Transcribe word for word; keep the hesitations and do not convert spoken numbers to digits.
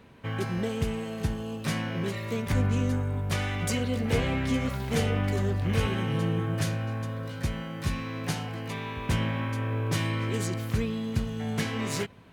It made me think of you. Did it make you think of me? Is it free?